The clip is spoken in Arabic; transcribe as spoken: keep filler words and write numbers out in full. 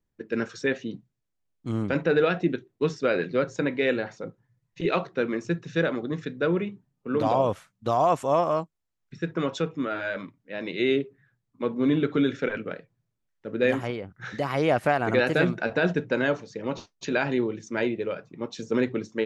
بالتنافسيه فيه. امم فانت دلوقتي بتبص بقى دلوقتي السنه الجايه اللي هيحصل، في اكتر من ست فرق موجودين في الدوري كلهم ضعاف. ضعاف ضعاف اه اه. في ست ماتشات ما يعني ايه، مضمونين لكل الفرق الباقيه. طب ده ده ينفع؟ حقيقة، ده حقيقة فعلا، انت انا كده متفق. قتلت قتلت التنافس. يعني ماتش الاهلي والاسماعيلي دلوقتي، ماتش الزمالك والاسماعيلي